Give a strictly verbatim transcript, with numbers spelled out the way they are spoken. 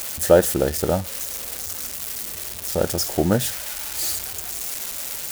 Flight vielleicht, oder? Das war etwas komisch.